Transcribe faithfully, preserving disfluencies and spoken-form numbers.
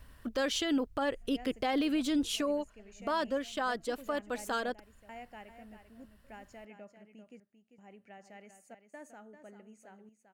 दूरदर्शन उप्पर इक television show Bahadur Shah Zafar प्रसारत कार्यक्रम में प्राचार्य डॉक्टर पी के भारी प्राचार्य सत्ता साहू पल्लवी साहू